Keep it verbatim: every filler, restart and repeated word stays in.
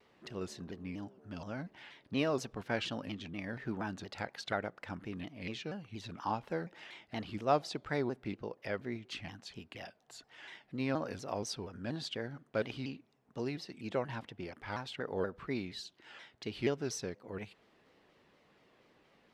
to listen to Neil Miller. Neil is a professional engineer who runs a tech startup company in Asia. He's an author, and he loves to pray with people every chance he gets. Neil is also a minister, but he believes that you don't have to be a pastor or a priest to heal the sick or to